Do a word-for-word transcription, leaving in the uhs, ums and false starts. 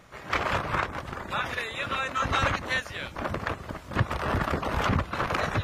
Nakliye yıkayın onları bir tez yığın.